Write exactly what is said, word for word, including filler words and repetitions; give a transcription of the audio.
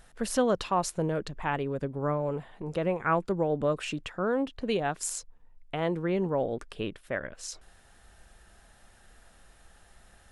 Priscilla tossed the note to Patty with a groan, and getting out the roll book, she turned to the F's and re-enrolled Kate Ferris.